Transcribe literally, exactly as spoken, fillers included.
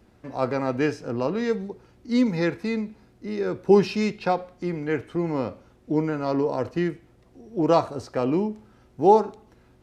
ագանադես լալու եւ իմ հերթին փոշի չափ իմ ներդրումը ունենալու արդիվ ուրախ զգալու, որ